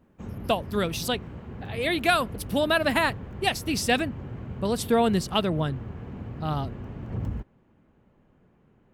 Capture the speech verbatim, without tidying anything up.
thought through. She's like, here you go. Let's pull them out of a hat. Yes, these seven. But let's throw in this other one. Uh,